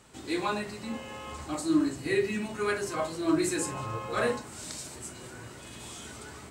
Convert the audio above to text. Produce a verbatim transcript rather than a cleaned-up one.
A one entity, autosomal recessive. Hereditary removed chromatids, autosomal recessive. Got it?